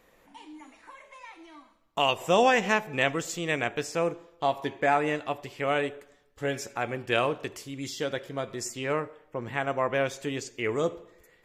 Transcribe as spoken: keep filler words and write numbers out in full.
En lo mejor del año. Although I have never seen an episode of The Valiant of the Heroic Prince Amundel, the T V show that came out this year from Hanna-Barbera Studios Europe,